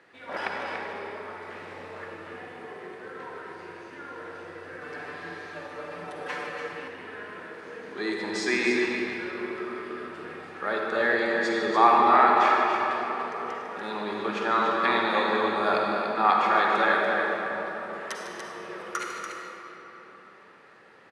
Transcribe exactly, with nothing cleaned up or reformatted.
Well, you can see right there, you can see the bottom notch. And then when we push down the pan, it'll go to that notch right there.